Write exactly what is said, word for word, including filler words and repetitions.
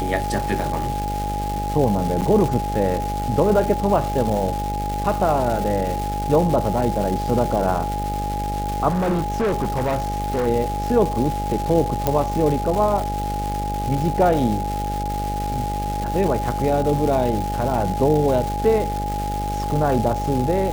やっちゃってたかも。そうなんだよ。ゴルフってどれだけ飛ばしてもパターでよん打叩いたら一緒だから、あんまり強く飛ばして強く打って遠く飛ばすよりかは、短い例えばひゃくヤードぐらいからどうやって少ない打数で